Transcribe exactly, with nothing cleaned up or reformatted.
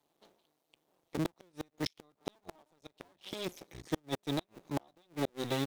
bin dokuz yüz yetmiş dörtte muhafazakar Heath hükümetinin maden greviyle